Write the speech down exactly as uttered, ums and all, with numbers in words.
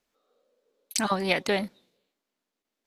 哦，也对。